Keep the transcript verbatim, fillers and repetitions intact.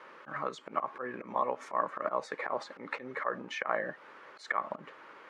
Her husband operated a model farm from Elswick House in Kincardineshire, Scotland.